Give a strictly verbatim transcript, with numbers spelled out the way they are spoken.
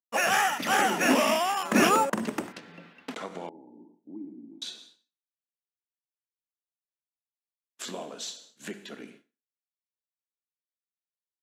Kabal wins. Flawless victory.